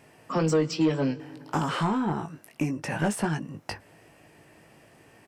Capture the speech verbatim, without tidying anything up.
konsultieren. Aha, interessant.